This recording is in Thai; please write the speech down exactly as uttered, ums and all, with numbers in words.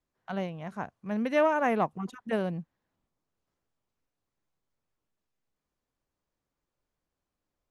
อะไรอย่างเงี้ยค่ะมันไม่ได้ว่าอะไรหรอกเราชอบเดิน